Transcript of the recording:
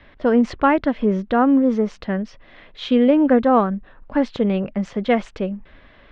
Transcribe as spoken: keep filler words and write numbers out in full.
So in spite of his dumb resistance, she lingered on, questioning and suggesting.